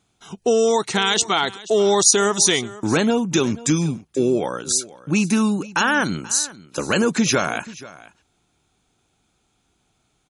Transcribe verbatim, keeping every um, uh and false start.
or cashback, or servicing. Renault don't do ors. We do ands. The Renault Kadjar.